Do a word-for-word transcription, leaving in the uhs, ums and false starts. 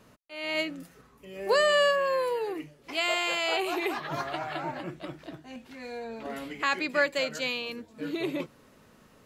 And Yay. Woo! Yay! Right. Thank you. Right, Happy birthday, Jane.